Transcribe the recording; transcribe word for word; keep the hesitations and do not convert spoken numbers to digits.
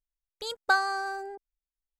ピンポーン。